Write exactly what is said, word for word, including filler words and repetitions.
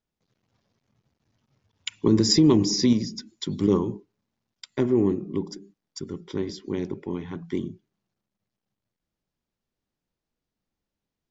When the simum ceased to blow, everyone looked to the place where the boy had been.